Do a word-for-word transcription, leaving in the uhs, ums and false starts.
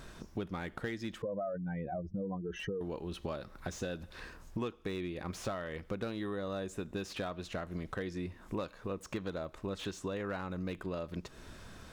with my crazy twelve hour night, I was no longer sure what was what. I said, look, baby, I'm sorry, but don't you realize that this job is driving me crazy? Look, let's give it up. Let's just lay around and make love. And t-